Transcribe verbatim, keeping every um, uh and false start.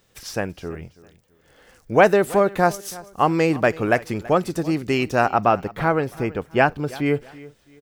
century. Weather forecasts are made by collecting quantitative data about the current state of the atmosphere